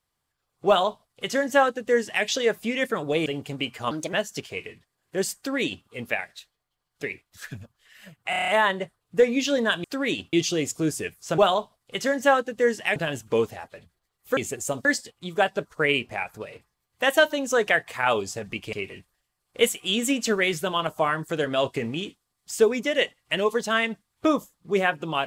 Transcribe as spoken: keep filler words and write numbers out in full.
Well, it turns out that there's actually a few different ways things can become domesticated. There's three, in fact. Three. And they're usually not three mutually exclusive. So, well, it turns out that there's sometimes both happen. First, some, first, you've got the prey pathway. That's how things like our cows have become. It's easy to raise them on a farm for their milk and meat, so we did it. And over time, poof, we have the modern